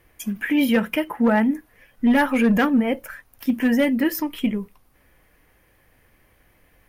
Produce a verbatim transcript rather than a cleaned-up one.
Plusieurs cacouannes, larges d'un mètre, qui pesaient deux cents kilos.